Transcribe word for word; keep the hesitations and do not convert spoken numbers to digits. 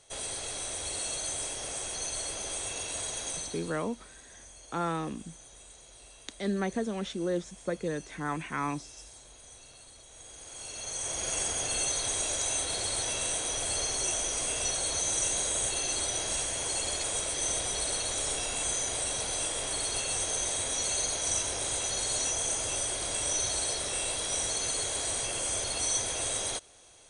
Let's be real. Um, and my cousin, where she lives, it's like in a townhouse.